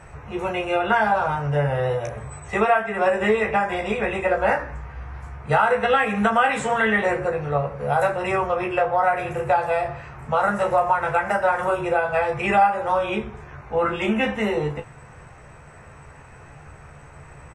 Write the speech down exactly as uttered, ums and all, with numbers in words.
இப்போ நீங்க எல்லாம் அந்த சிவராத்திரி வருது எட்டாம் தேதி வெள்ளிக்கிழமை, யாருக்கெல்லாம் இந்த மாதிரி சூழ்நிலையில இருக்கிறீங்களோ, யாரோ பெரியவங்க வீட்டில் போராடிக்கிட்டு இருக்காங்க, மறந்து கோமான கண்டத்தை அனுபவிக்கிறாங்க, தீராத நோய், ஒரு லிங்கத்து